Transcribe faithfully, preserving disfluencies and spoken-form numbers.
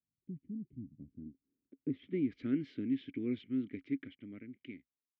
تُہۍ چھُو نہٕ ٹھیٖک باسان أسۍ چھِنہٕ یژھان سٲنِس سٹورَس منٛز گژھِ کسٹمرن کینٛہہ